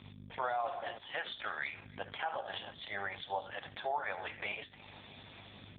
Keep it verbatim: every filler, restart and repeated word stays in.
Throughout its history, the television series was editorially based